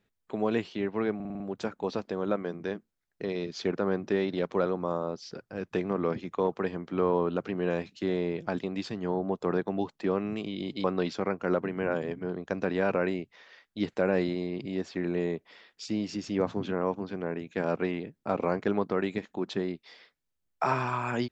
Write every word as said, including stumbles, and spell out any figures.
cómo elegir porque muchas cosas tengo en la mente. Eh, ciertamente iría por algo más eh, tecnológico. Por ejemplo, la primera vez que alguien diseñó un motor de combustión y, y cuando hizo arrancar la primera vez, me, me encantaría agarrar y, y estar ahí y decirle, sí, sí, sí, va a funcionar, va a funcionar y que agarre y arranque el motor y que escuche y, ¡ay!